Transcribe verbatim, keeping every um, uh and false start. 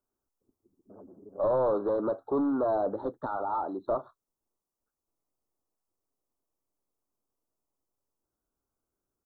اه، زي ما تكون آه، ضحكت على عقلي، صح.